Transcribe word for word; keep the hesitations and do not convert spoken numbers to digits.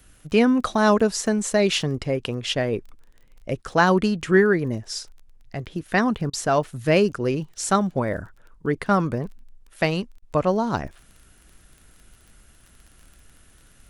dim cloud of sensation taking shape, a cloudy dreariness, and he found himself vaguely somewhere, recumbent, faint but alive.